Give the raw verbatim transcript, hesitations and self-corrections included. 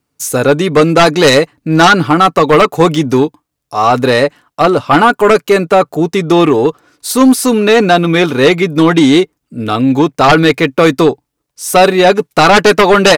ಸರದಿ ಬಂದಾಗ್ಲೇ ನಾನ್ ಹಣ ತಗೊಳಕ್ ಹೋಗಿದ್ದು, ಆದ್ರೆ ಅಲ್ಲ್ ಹಣ ಕೊಡಕ್ಕೇಂತ ಕೂತಿದ್ದೋರು ಸುಮ್ಸುಮ್ನೇ ನನ್ ಮೇಲ್ ರೇಗಿದ್ನೋಡಿ ನಂಗೂ ತಾಳ್ಮೆ ಕೆಟ್ಟೋಯ್ತು. ಸರ್ಯಾಗ್ ತರಾಟೆ ತಗೊಂಡೆ.